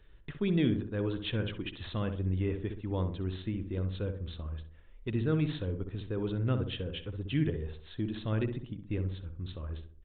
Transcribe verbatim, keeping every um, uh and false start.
If we knew that there was a church which decided in the year fifty-one to receive the uncircumcised, it is only so because there was another church of the Judaists who decided to keep the uncircumcised.